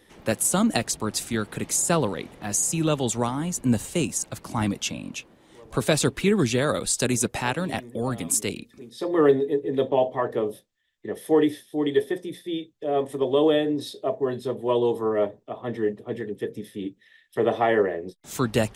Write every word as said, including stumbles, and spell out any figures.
that some experts fear could accelerate as sea levels rise in the face of climate change. Professor Peter Ruggiero studies a pattern at Oregon State. Somewhere in, in, in the ballpark of you know, forty, forty to fifty feet um, for the low ends, upwards of well over a, one hundred, one hundred fifty feet for the higher ends. For decades.